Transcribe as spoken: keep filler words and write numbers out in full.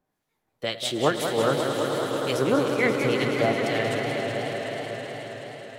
that she works for is a little irritated that uh,